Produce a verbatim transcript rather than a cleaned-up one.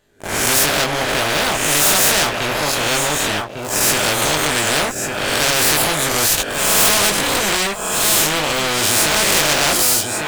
de cet amour pervers, mais sincère. Je pense vraiment que c'est un grand comédien. Euh, c'est Franck Dubosc. On aurait pu tomber sur, euh, je sais pas quelle adapte.